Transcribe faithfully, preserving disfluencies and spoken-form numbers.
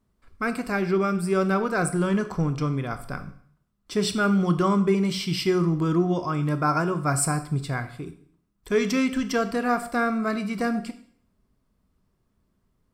من که تجربم زیاد نبود از لاین کنترل میرفتم. چشمم مدام بین شیشه روبرو و آینه بغل و وسط میچرخید. تا یه جایی تو جاده رفتم ولی دیدم که